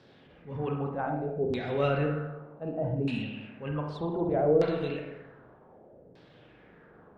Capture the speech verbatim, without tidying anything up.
وهو المتعلق بعوارض الأهلية. والمقصود بعوارض